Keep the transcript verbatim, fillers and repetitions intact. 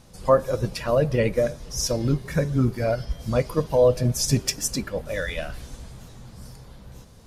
Part of the Talladega-Sylacauga Micropolitan Statistical Area.